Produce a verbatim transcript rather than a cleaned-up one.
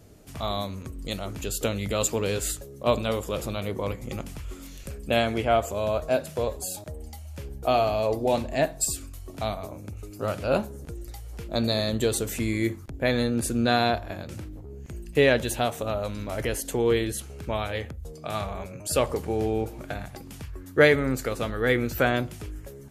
Um, you know, just telling you guys what it is. I've never flexed on anybody, you know. Then we have our Xbox uh, One X um, right there. And then just a few paintings and that. And here I just have, um, I guess, toys, my um, soccer ball, and Ravens, because I'm a Ravens fan.